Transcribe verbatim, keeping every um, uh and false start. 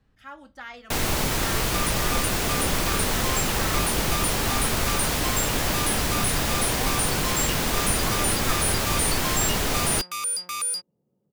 เข้าใจนะ